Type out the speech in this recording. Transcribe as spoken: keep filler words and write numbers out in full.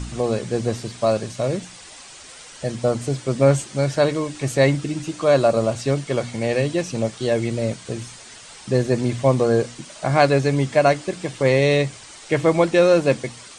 lo de, desde sus padres, ¿sabes? Entonces, pues no es, no es algo que sea intrínseco de la relación que lo genere ella, sino que ya viene, pues, desde mi fondo, de, ajá, desde mi carácter que fue, que fue moldeado desde pequeño